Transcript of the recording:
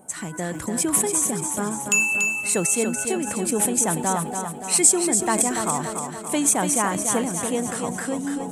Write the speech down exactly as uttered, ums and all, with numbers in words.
彩的同修分享吧。首先，这位同修分享到：师兄们大家好，分享下前两天考科一